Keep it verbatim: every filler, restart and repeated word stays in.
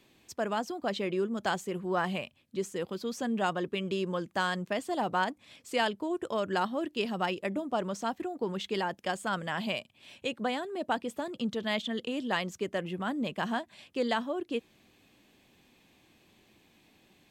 परवाज़ों का शेड्यूल मुतासिर हुआ है, जिससे खुसूसन रावलपिंडी, मुल्तान, फैसलाबाद, सियालकोट और लाहौर के हवाई अड्डों पर मुसाफिरों को मुश्किलात का सामना है। एक बयान में पाकिस्तान इंटरनेशनल एयरलाइंस के तर्जुमान ने कहा कि लाहौर के